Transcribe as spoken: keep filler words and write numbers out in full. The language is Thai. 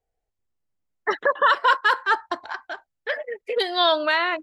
คืองงมาก